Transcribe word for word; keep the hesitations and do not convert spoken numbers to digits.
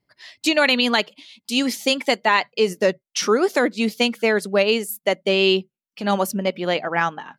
Do you know what I mean? Like, do you think that that is the truth, or do you think there's ways that they can almost manipulate around that?